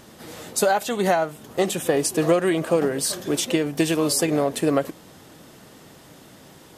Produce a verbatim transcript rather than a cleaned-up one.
So after we have interface, the rotary encoders, which give digital signal to the micro